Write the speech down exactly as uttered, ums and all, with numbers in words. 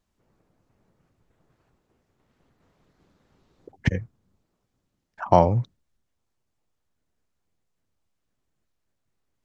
OK，好。